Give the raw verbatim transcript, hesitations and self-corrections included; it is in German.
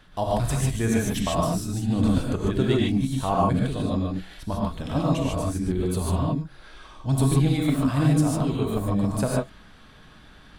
auch tatsächlich sehr, sehr viel Spaß. Es ist nicht nur der Bilderweg, den ich haben möchte, sondern es macht auch den anderen Spaß, diese Bilder zu haben. Und so bin ich von eins ans andere, von Konzept